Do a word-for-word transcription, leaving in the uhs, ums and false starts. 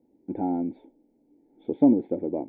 times. So some of the stuff I bought